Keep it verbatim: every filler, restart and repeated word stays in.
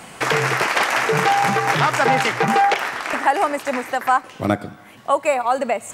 Hello, Mister Mustafa. Vanakkam. Okay, all the best.